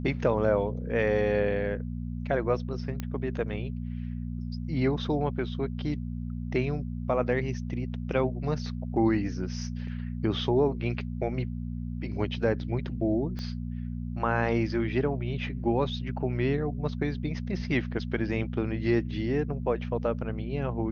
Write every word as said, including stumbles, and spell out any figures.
Então, Léo, é, cara, eu gosto bastante de comer também. E eu sou uma pessoa que tem um paladar restrito para algumas coisas. Eu sou alguém que come em quantidades muito boas, mas eu geralmente gosto de comer algumas coisas bem específicas. Por exemplo, no dia a dia não pode faltar para mim arroz